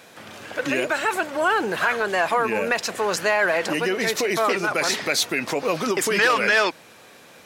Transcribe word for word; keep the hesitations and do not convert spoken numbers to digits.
But yeah. Labour haven't won. Hang on there, horrible yeah. metaphors there, Ed. Yeah, he's put, he's put in the best, best spin problem. Oh, it's nil-nil.